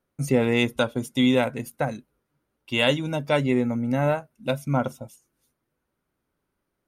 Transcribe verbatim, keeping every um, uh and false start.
La importancia de esta festividad es tal, que hay una calle denominada Las Marzas.